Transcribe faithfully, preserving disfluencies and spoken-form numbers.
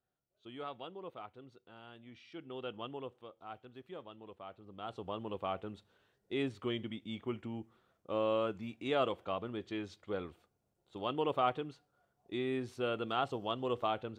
So you have one mole of atoms, and you should know that one mole of uh, atoms, if you have one mole of atoms, the mass of one mole of atoms is going to be equal to uh, the A R of carbon, which is twelve. So one mole of atoms is, uh, the mass of one mole of atoms